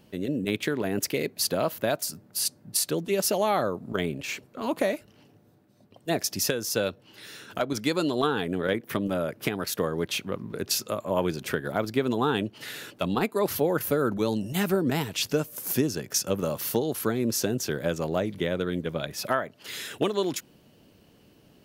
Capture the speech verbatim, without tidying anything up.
opinion, nature, landscape stuff, that's st still D S L R range. Okay. Next, he says, uh, I was given the line, right, from the camera store, which it's uh, always a trigger. I was given the line, the Micro Four Third will never match the physics of the full frame sensor as a light gathering device. All right. One of the little